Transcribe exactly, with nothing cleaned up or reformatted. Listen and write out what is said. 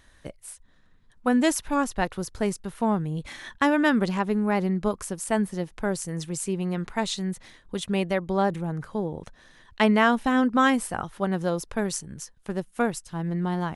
When this prospect was placed before me, I remembered having read in books of sensitive persons receiving impressions which made their blood run cold. I now found myself one of those persons for the first time in my life.